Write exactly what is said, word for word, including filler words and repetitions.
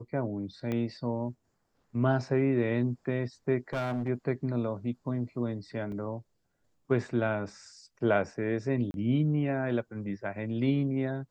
que aún se hizo más evidente este cambio tecnológico influenciando pues las clases en línea, el aprendizaje en línea